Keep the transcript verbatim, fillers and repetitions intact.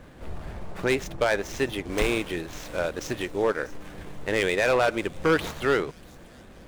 placed by the Psijic mages, uh, the Psijic Order. And anyway, that allowed me to burst through.